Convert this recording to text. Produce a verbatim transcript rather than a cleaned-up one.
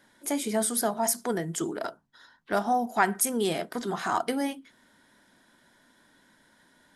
在学校宿舍的话是不能煮的，然后环境也不怎么好，因为